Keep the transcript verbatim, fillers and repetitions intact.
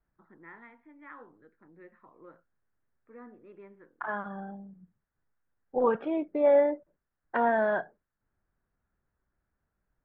很难来参加我们的团队讨论，不知道你那边怎么样？嗯，我这边呃